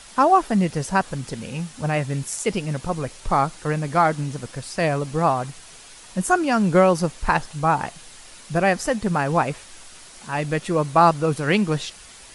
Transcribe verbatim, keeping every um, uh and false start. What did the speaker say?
How often it has happened to me, when I have been sitting in a public park or in the gardens of a castle abroad, and some young girls have passed by, that I have said to my wife, "I bet you a bob those are English,"